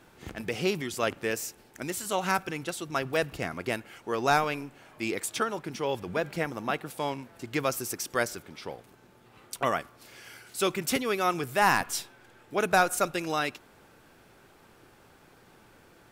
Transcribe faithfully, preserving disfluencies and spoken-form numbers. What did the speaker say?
And behaviors like this, and this is all happening just with my webcam. Again, we're allowing the external control of the webcam and the microphone to give us this expressive control. All right, so continuing on with that, what about something like